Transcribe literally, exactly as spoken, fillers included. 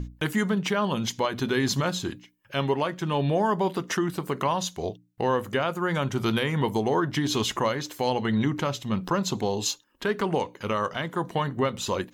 If you've been challenged by today's message and would like to know more about the truth of the gospel or of gathering unto the name of the Lord Jesus Christ following New Testament principles, take a look at our Anchor Point website